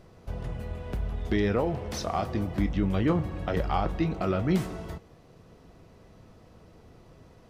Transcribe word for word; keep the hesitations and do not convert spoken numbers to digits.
Pero sa ating video ngayon ay ating alamin